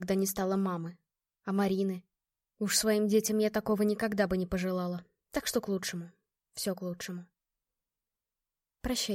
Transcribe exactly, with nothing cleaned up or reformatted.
когда не стало мамы. А Марины? Уж своим детям я такого никогда бы не пожелала. Так что к лучшему. Все к лучшему. Прощай.